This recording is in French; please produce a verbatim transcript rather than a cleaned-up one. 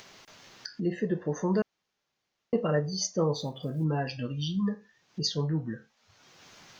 L'effet de profondeur est créé par la distance entre l'image d'origine et son double.